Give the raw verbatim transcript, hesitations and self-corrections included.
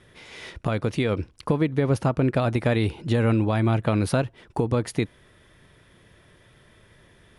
भएको थियो। कोभिड व्यवस्थापनका अधिकारी जेरोन वाइमारका अनुसार कोभ्याक्स